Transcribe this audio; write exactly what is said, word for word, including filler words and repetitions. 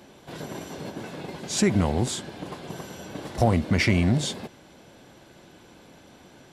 signals, point machines,